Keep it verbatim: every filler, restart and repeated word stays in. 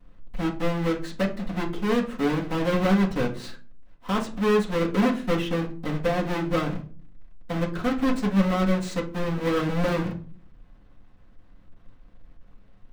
People were expected to be cared for by their relatives. Hospitals were inefficient and badly run, and the comforts of the modern sick room were unknown.